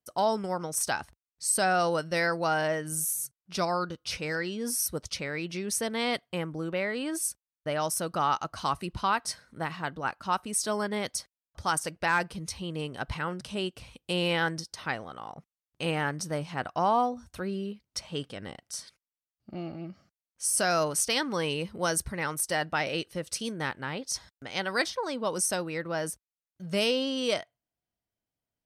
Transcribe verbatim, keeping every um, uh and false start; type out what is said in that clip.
It's all normal stuff. So there was jarred cherries with cherry juice in it and blueberries. They also got a coffee pot that had black coffee still in it, a plastic bag containing a pound cake, and Tylenol. And they had all three taken it. Mm. So Stanley was pronounced dead by eight fifteen that night. And originally what was so weird was they